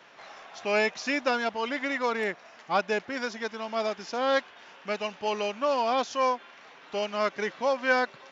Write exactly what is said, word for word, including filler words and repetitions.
Στο εξήντα μια πολύ γρήγορη αντεπίθεση για την ομάδα της ΑΕΚ με τον Πολωνό άσο, τον Κρυχόβιακ,